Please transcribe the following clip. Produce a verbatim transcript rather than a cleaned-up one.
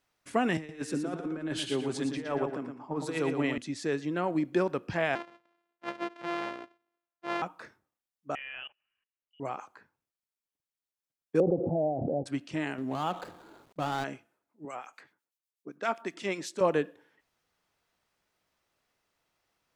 In front of his, another minister was in jail with him, Hosea Williams. He says, you know, we build a path. Rock by rock. Build a path as we can, rock by rock. What Doctor King started